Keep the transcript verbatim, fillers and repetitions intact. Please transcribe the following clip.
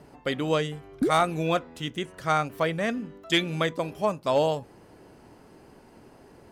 ไปด้วยค่างวดที่ติดค้างไฟแนนซ์จึงไม่ต้องผ่อนต่อ